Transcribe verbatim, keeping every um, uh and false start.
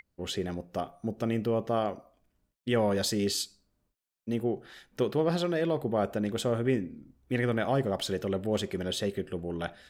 siinä, mutta, mutta niin tuota, joo, ja siis niin kuin, tuo, tuo on vähän sellainen elokuva, että niin kuin se on hyvin mielenkiintoinen aikakapseli tuolle vuosikymmenelle seitsemänkymmentäluvulle,